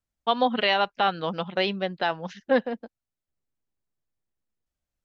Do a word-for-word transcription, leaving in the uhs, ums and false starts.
Vamos readaptando, nos reinventamos.